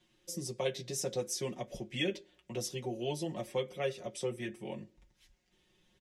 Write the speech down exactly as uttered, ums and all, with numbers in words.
sobald die Dissertation approbiert und das Rigorosum erfolgreich absolviert wurden.